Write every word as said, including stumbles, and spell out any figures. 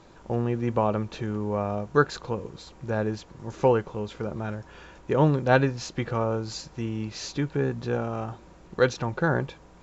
Only the bottom two uh, bricks close. That is, or fully closed for that matter. The only that is because the stupid uh, redstone current